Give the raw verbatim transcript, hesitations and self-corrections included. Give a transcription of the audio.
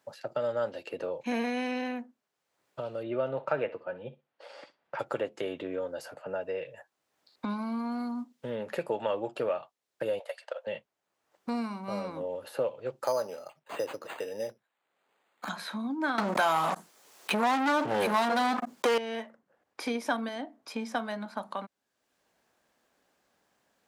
お魚なんだけど、へえ。あの岩の影とかに隠れているような魚で、うーん。うん、結構まあ動きは早いんだけどね。うんあうん。のそうよく川には生息してるね。あ、そうなんだ。イワナ、イうんワナって小さめ小さめの魚。